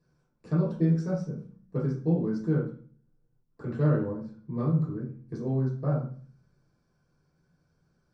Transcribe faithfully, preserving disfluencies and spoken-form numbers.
cannot be excessive, but is always good. Contrariwise, melancholy is always bad.